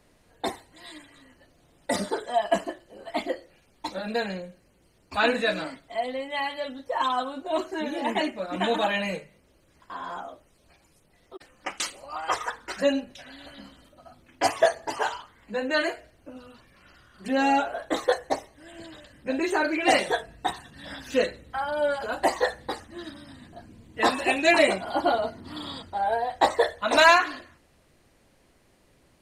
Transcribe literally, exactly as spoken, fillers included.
എന്താണ് പാലിടിച്ചാ? ഞാൻ അമ്മ പറയണേ ഇതെന്താണ്? എന്ത് ഛർദിക്കണേ? എന്താണ് അമ്മ?